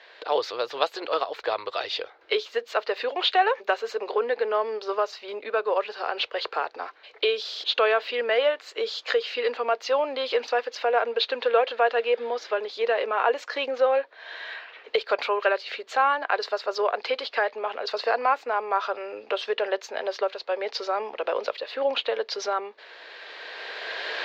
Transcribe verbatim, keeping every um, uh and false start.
aus? Also was sind eure Aufgabenbereiche? Ich sitze auf der Führungsstelle. Das ist im Grunde genommen sowas wie ein übergeordneter Ansprechpartner. Ich steuere viel Mails, ich kriege viel Informationen, die ich im Zweifelsfalle an bestimmte Leute weitergeben muss, weil nicht jeder immer alles kriegen soll. Ich control relativ viel Zahlen, alles was wir so an Tätigkeiten machen, alles was wir an Maßnahmen machen, das wird dann letzten Endes, läuft das bei mir zusammen oder bei uns auf der Führungsstelle zusammen.